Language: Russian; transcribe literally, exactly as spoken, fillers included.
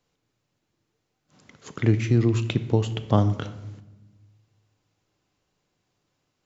включи русский пост панк